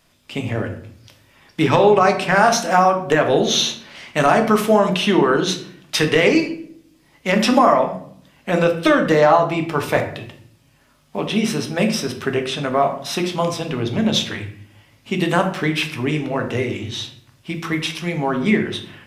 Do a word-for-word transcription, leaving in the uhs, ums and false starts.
King Herod. Behold, I cast out devils, and I perform cures today and tomorrow, and the third day I'll be perfected. Well, Jesus makes this prediction about six months into his ministry. He did not preach three more days. He preached three more years.